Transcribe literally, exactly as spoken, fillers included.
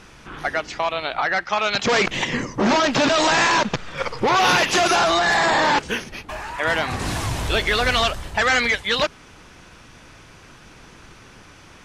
I got caught on it. I got caught on a twig. Run to the lab! Run to the lab! Hey, Redum. Look, you're looking a little. Hey, Redum, you're, you're looking.